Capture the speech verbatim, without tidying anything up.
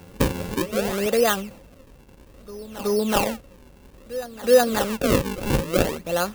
เห็นอันนี้หรือยังรู้ไหมเรื่องนั้นเป็นยังไงแล้ว